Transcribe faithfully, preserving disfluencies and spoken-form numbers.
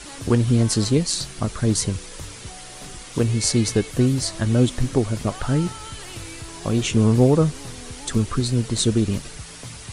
When he answers yes, I praise him. When he sees that these and those people have not paid, I issue an order to imprison the disobedient.